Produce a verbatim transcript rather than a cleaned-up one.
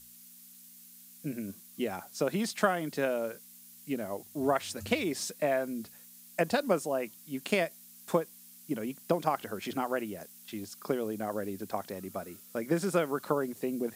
Mm-hmm. Yeah. So he's trying to, you know, rush the case, and and Tenma's like, you can't put, you know, you don't talk to her. She's not ready yet. She's clearly not ready to talk to anybody. Like, this is a recurring thing with